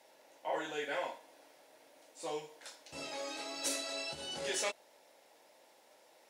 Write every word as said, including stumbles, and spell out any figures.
already laid down. So get some.